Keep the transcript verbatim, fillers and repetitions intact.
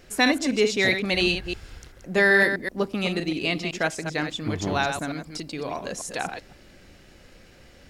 Senate Judiciary Committee, they're looking into the antitrust exemption, which allows them to do all this stuff.